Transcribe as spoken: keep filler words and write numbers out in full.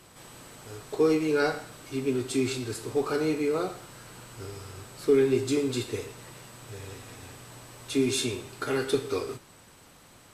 小指が指の中心ですと、他の指はそれに準じて中心からちょっと